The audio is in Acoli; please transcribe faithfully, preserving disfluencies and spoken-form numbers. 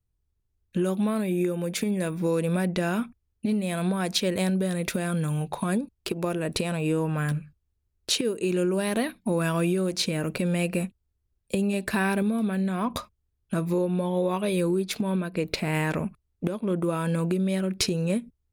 Lok man oyomo cwiny labori mada ni nino mo acel en bene twero nongo kony ki bot latin oyo man. Ci oilo lwete oweko yo ocero ki mege. Inge kare mo manok, labor omoko woko i owic mo ma kitero dok ludwa onoo gimito tinge.